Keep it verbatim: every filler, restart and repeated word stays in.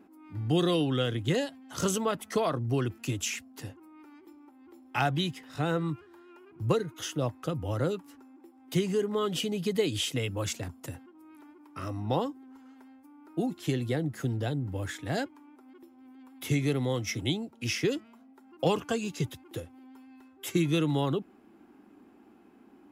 birovlarga xizmatkor bo'lib ketishibdi. Abik ham bir qishloqqa borib, tegirmonchinikida ishlay boshlabdi. Ammo u kelgan kundan boshlab tegirmonchining ishi orqaga ketibdi. Tegirmoni